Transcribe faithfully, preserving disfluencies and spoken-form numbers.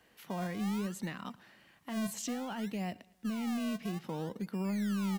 for years now, and still I get many people groaning